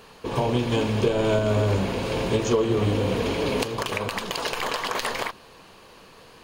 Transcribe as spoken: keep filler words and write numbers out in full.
Coming and uh, enjoy your evening.